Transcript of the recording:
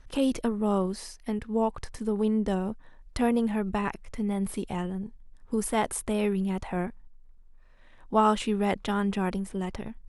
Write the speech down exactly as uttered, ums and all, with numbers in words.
Kate arose and walked to the window, turning her back to Nancy Ellen, who sat staring at her, while she read John Jardine's letter.